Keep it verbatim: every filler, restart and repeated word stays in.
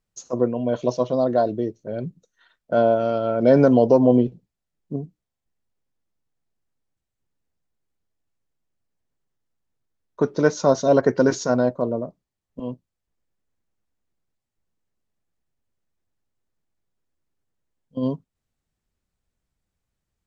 صبر ان هم يخلصوا عشان ارجع البيت، فاهم؟ آه لان الموضوع مميت. م- كنت لسه هسألك، انت لسه هناك ولا لا؟ م- م-